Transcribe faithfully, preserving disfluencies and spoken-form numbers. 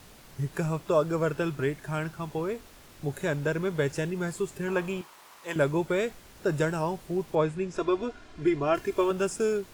हिकु हफ़्तो अॻु वरितल ब्रेड खाइण खां पोइ मूंखे अंदर में बेचैनी महसूसु थियण लॻी ऐं लॻो पिए त ॼणु आउं फूड पॉइज़निंग सबबु बीमार थी पवंदसि।